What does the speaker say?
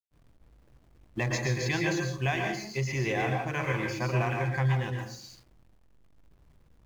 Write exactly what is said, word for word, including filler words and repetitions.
La extensión de sus playas es ideal para realizar largas caminatas.